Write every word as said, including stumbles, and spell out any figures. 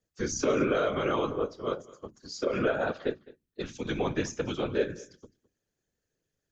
Tout seul, là, malheureusement, tu vois, tu te retrouves tout seul, là, après. Il faut demander si tu as besoin d'aide.